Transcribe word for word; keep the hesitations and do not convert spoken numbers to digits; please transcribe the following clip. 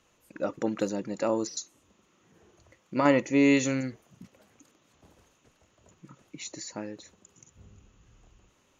Da pumpt das halt nicht aus. Meinetwegen mach ich das halt.